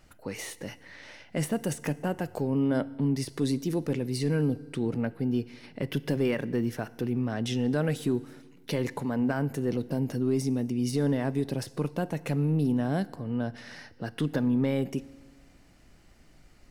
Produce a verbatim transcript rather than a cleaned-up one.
queste. È stata scattata con un dispositivo per la visione notturna, quindi è tutta verde di fatto l'immagine. Donahue, che è il comandante dell'ottantaduesima divisione aviotrasportata, cammina con la tuta mimetica